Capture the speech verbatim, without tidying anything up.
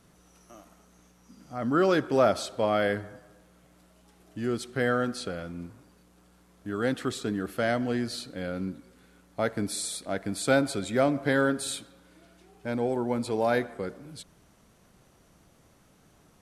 I'm really blessed by you as parents and your interest in your families, and I can I can sense as young parents and older ones alike, but